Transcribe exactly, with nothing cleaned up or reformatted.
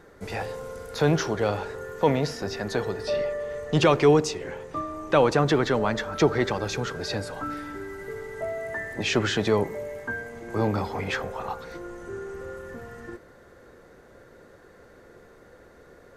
片存储着凤鸣死前最后的记忆，你只要给我几日，待我将这个阵完成，就可以找到凶手的线索。你是不是就不用跟红衣成婚了？